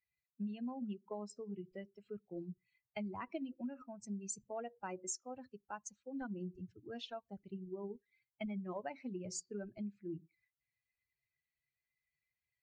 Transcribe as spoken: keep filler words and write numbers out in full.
Meemaal Newcastle-roete te voorkom. 'n Lek in die ondergrondse munisipale pyp beskadig die pad se fondament en veroorsaak dat riool in 'n nabygeleë stroom invloei.